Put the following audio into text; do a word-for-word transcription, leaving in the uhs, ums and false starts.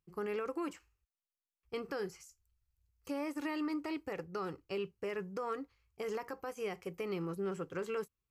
con el orgullo. Entonces, ¿qué es realmente el perdón? El perdón es la capacidad que tenemos nosotros los